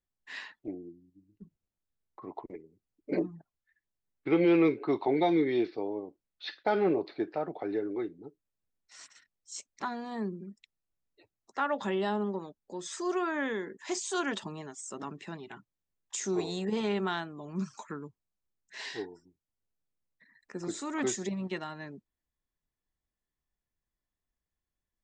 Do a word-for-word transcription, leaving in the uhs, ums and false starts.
음, 그렇군요. 음. 그러면은 그 건강을 위해서 식단은 어떻게 따로 관리하는 거 있나? 식단은 따로 관리하는 건 없고, 술을, 횟수를 정해놨어, 남편이랑. 주 어, 이 회만 먹는 걸로. 어, 그래서 그, 술을 그, 줄이는 게 나는